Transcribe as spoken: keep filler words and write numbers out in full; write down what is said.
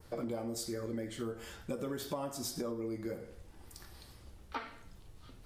up and down the scale to make sure that the response is still really good.